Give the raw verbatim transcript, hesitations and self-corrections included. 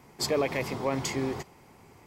It's got like, I think, one, two,